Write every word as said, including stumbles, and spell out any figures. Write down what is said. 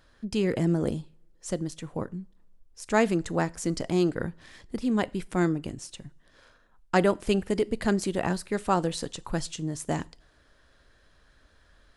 "Dear Emily," said Mister Wharton, striving to wax into anger, that he might be firm against her, "I don't think that it becomes you to ask your father such a question as that."